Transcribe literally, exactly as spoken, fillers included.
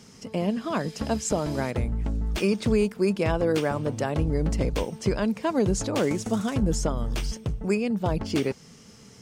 and heart of songwriting. Each week, we gather around the dining room table to uncover the stories behind the songs. We invite you to